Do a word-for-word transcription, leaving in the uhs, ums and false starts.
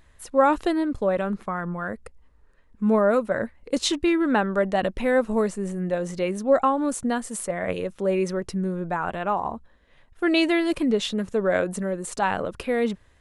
were often employed on farm work. Moreover, it should be remembered that a pair of horses in those days were almost necessary if ladies were to move about at all, for neither the condition of the roads nor the style of carriage